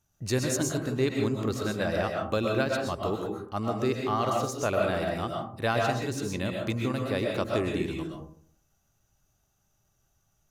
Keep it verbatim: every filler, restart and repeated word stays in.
ജനസംഘത്തിന്റെ മുൻ പ്രസിഡന്റായ ബൽരാജ് മതോക് അന്നത്തെ ആർ എസ് എസ് തലവനായിരുന്ന രാജേന്ദ്ര സിങ്ങിന് പിന്തുണയ്ക്കായി കത്തെഴുതിയിരുന്നു.